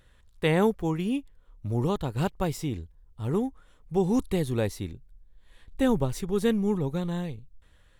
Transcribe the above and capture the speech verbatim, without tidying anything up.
তেওঁ পৰি মূৰত আঘাত পাইছিল আৰু বহুত তেজ ওলাইছিল। তেওঁ বাচিব যেন মোৰ লগা নাই।